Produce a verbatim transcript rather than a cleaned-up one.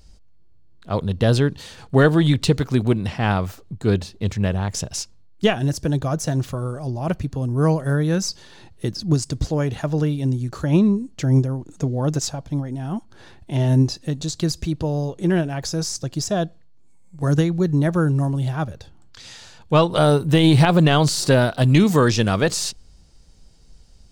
out in a desert, wherever you typically wouldn't have good internet access. Yeah, and it's been a godsend for a lot of people in rural areas. It was deployed heavily in the Ukraine during the, the war that's happening right now. And it just gives people internet access, like you said, where they would never normally have it. Well, uh, they have announced uh, a new version of it.